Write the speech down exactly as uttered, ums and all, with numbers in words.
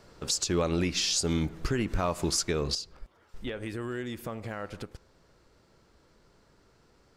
to unleash some pretty powerful skills. Yeah, he's a really fun character to play.